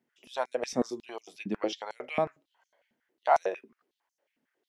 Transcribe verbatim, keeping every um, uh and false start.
düzenlemesini hazırlıyoruz dedi Başkan Erdoğan. Yani